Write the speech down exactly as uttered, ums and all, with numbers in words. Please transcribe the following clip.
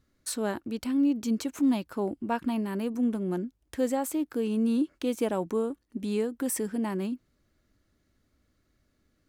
श'आ बिथांनि दिन्थिफुंनायखौ बाख्नायनानै बुंदोंमोन, थोजासे गैयैनि गेजेरावबो, बियो गोसो होनानै